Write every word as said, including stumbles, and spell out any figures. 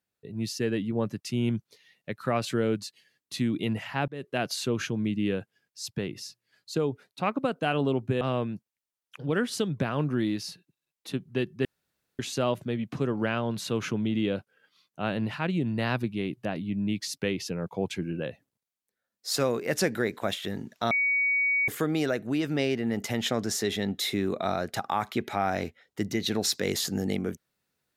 and you say that you want the team at Crossroads to inhabit that social media space. So talk about that a little bit. Um, what are some boundaries to that, that yourself maybe put around social media, uh, and how do you navigate that unique space in our culture today? So it's a great question. Um, for me, like we have made an intentional decision to uh, to occupy the digital space in the name of